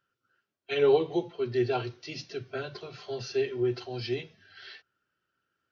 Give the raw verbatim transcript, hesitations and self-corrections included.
Elle regroupe des artistes peintres français ou étrangers.